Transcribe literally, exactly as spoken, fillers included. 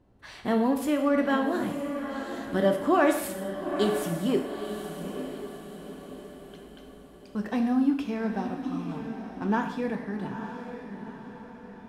and won't say a word about why. But of course, it's you. Look, I know you care about Apollo. I'm not here to hurt him.